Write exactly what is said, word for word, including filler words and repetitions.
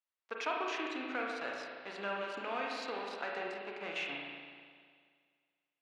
The troubleshooting process is known as noise source identification.